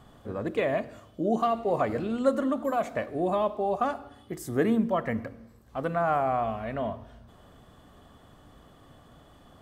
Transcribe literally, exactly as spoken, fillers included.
ಅದಕ್ಕೆ ಊಹಾಪೋಹ ಎಲ್ಲದರಲ್ಲೂ ಕೂಡ ಅಷ್ಟೇ, ಊಹಾಪೋಹ ಇಟ್ಸ್ ವೆರಿ ಇಂಪಾರ್ಟೆಂಟ್. ಅದನ್ನು ಏನೋ